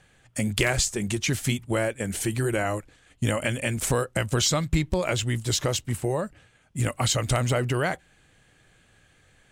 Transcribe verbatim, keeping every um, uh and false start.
and guest and get your feet wet and figure it out. You know, and, and for and for some people, as we've discussed before, you know, sometimes I direct.